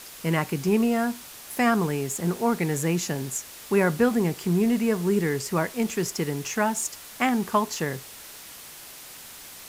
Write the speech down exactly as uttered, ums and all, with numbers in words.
In academia, families, and organizations, we are building a community of leaders who are interested in trust and culture.